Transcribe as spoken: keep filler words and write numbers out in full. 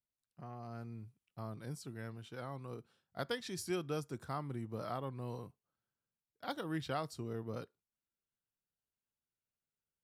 on on Instagram and shit. I don't know. I think she still does the comedy, but I don't know. I could reach out to her, but